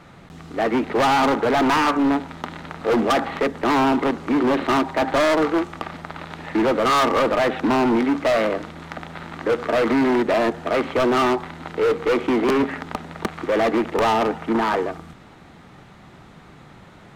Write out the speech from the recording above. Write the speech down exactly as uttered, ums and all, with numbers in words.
La victoire de la Marne au mois de septembre mille neuf cent quatorze fut le grand redressement militaire, le prélude impressionnant et décisif de la victoire finale.